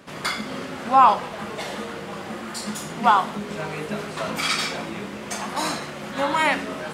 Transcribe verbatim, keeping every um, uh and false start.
哇哇！哦，因为